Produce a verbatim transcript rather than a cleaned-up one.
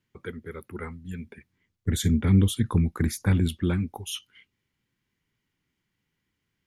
a temperatura ambiente, presentándose como cristales blancos.